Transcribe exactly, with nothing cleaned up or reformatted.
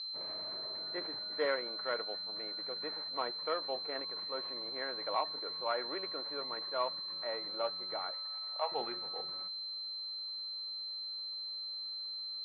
This is very incredible for me because this is my third volcanic explosion here in the Galapagos, so I really consider myself a lucky guy. Unbelievable.